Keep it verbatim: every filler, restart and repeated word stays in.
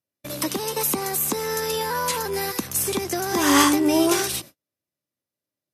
ああ、もう